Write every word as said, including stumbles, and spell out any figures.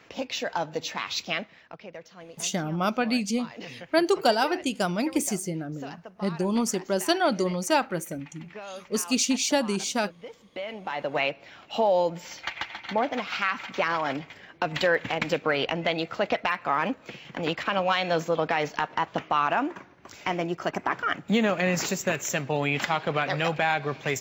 picture of the trash can. Okay, they're telling me क्षमा पर दीजिए, परंतु कलावती का मन किसी से न मिला। वह दोनों से प्रसन्न और दोनों से अप्रसन्न थी। उसकी शिक्षा दीक्षा This bin, by the way, holds more than a half gallon of dirt and debris, and then you click it back on, and then you kind of line those little guys up at the bottom, and then you click it back on. You know, and it's just that simple when you talk about no bag replace